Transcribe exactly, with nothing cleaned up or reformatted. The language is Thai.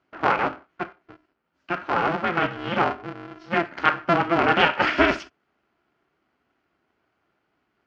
ขอแล้วถ้าขอแล้วไม่มาอย่างนี้หรอกเนี่ยขัดตัวหนูแล้วเนี่ย